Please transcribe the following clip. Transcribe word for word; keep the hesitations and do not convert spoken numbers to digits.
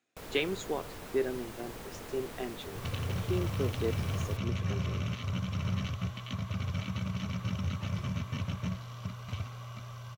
James Watt didn't invent the steam engine, but he improved it significantly.